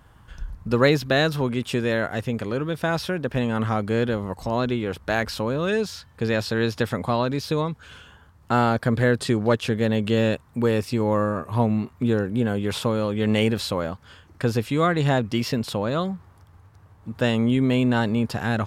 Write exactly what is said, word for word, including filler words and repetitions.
The raised beds will get you there, I think, a little bit faster, depending on how good of a quality your bag soil is. Because, yes, there is different qualities to them uh, compared to what you're going to get with your home, your, you know, your soil, your native soil. Because if you already have decent soil, then you may not need to add a